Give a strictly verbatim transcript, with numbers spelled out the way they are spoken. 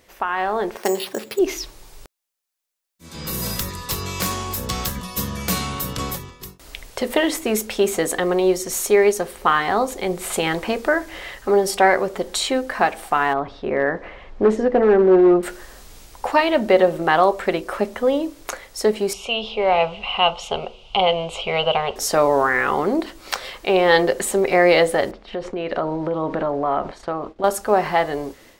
file and finish this piece. To finish these pieces, I'm going to use a series of files in sandpaper. I'm going to start with the two cut file here. And this is going to remove quite a bit of metal pretty quickly. So if you see here, I have some ends here that aren't so round and some areas that just need a little bit of love. So let's go ahead and